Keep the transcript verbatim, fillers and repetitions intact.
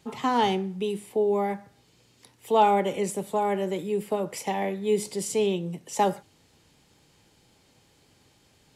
time before Florida is the Florida that you folks are used to seeing. South